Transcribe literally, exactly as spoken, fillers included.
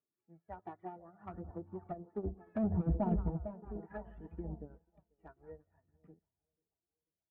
只需要打造良好的国际环境，让投下投下心开始变得强韧弹性。